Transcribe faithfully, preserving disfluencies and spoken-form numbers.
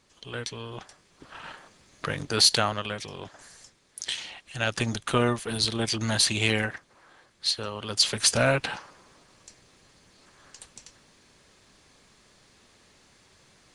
a little, bring this down a little. And I think the curve is a little messy here. So let's fix that.